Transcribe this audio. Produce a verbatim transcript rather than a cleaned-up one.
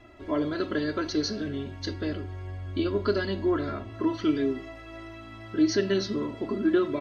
వాళ్ళ మీద ప్రయోగాలు చేశారని చెప్పారు. ఏ ఒక్కదానికి కూడా ప్రూఫ్లు లేవు. రీసెంట్ డేస్లో ఒక వీడియో